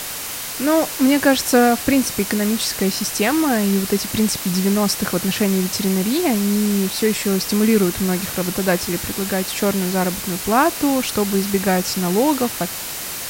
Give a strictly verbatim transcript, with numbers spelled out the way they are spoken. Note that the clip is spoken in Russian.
Ну, мне кажется, в принципе, экономическая система и вот эти принципы девяностых в отношении ветеринарии, они все еще стимулируют многих работодателей предлагать черную заработную плату, чтобы избегать налогов,